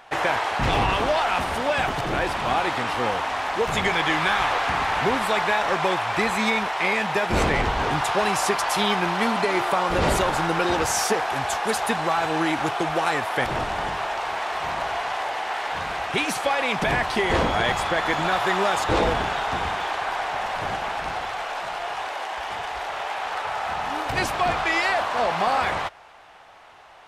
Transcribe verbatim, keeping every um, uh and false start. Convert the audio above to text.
Oh, what a flip. Nice body control. What's he going to do now? Moves like that are both dizzying and devastating. In twenty sixteen, the New Day found themselves in the middle of a sick and twisted rivalry with the Wyatt family. He's fighting back here. I expected nothing less, Cole. This might be it. Oh, my.